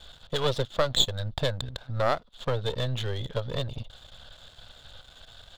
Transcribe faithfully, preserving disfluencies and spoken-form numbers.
It was a function intended not for the injury of any.